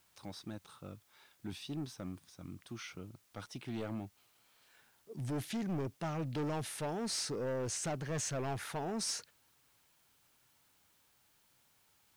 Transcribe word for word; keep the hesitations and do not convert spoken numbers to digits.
transmettre euh, le film, ça me, ça me touche euh, particulièrement. Vos films parlent de l'enfance, euh, s'adressent à l'enfance.